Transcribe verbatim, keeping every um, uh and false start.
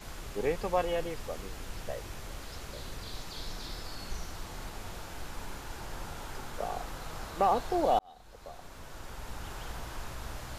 グレートバリアリーフは見に行きたい。まあ、あとは、